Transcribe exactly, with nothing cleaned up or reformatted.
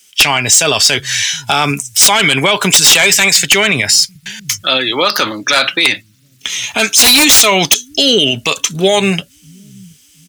China sell-off. So, um, Simon, welcome to the show. Thanks for joining us. Uh, you're welcome. I'm glad to be here. Um, so you sold all but one